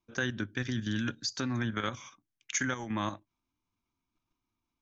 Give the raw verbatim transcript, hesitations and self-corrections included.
Bataille de Perryville, Stone River, Tullahoma.